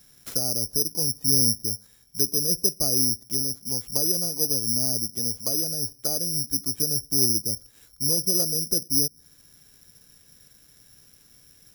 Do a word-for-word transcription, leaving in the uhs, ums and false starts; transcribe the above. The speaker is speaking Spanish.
hacer conciencia de que en este país quienes nos vayan a gobernar y quienes vayan a estar en instituciones públicas no solamente piensan